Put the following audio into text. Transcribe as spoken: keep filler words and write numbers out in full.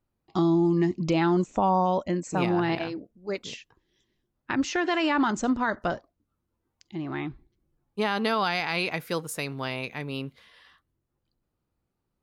own downfall in some yeah, way, yeah. which I'm sure that I am on some part, but anyway. Yeah, no, I, I, I feel the same way. I mean,